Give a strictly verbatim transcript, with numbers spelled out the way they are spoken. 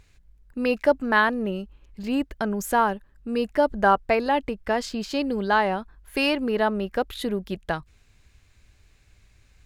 Make-up man ਨੇ ਰੀਤ ਅਨੁਸਾਰ ਮੇਕ-ਅੱਪ ਦਾ ਪਹਿਲਾ ਟਿੱਕਾ ਸ਼ੀਸ਼ੇ ਨੂੰ ਲਾਇਆ, ਫੇਰ ਮੇਰਾ ਮੇਕ-ਅੱਪ ਸ਼ੁਰੂ ਕੀਤਾ.